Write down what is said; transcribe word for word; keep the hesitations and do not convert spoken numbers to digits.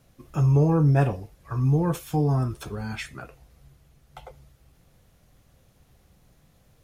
a more metal or more full-on thrash metal.